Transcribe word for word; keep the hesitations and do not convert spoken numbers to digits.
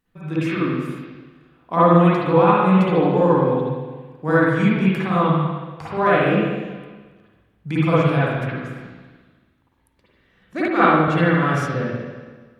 the truth are going to go out into a world where you become prey because you have the truth. Think about what Jeremiah said.